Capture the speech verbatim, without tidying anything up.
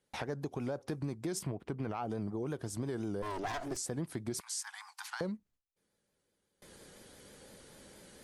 الحاجات دي كلها بتبني الجسم وبتبني العقل، لان بيقول لك يا زميلي ال- العقل السليم في الجسم السليم، انت فاهم؟